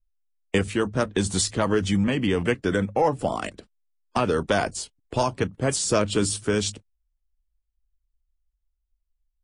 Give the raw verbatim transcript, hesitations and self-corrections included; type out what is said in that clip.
If your pet is discovered, you may be evicted and or fined. Other pets, pocket pets such as fish,